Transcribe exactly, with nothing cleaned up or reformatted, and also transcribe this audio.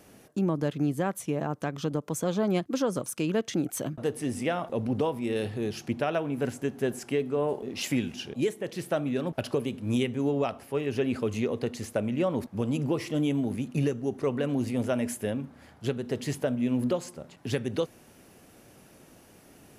i modernizację, a także doposażenie brzozowskiej lecznicy. Decyzja o budowie szpitala uniwersyteckiego Świlczy. Jest te trzysta milionów, aczkolwiek nie było łatwo, jeżeli chodzi o te trzysta milionów, bo nikt głośno nie mówi, ile było problemów związanych z tym, żeby te trzysta milionów dostać. Żeby do...